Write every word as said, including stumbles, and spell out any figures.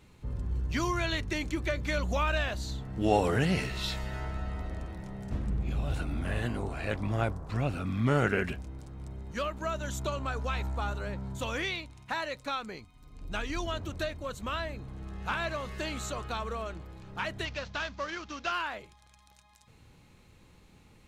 You really think you can kill Juarez? Juarez? You're the man who had my brother murdered. Your brother stole my wife, Padre, so he had it coming. Now you want to take what's mine? I don't think so, cabron. I think it's time for you to die!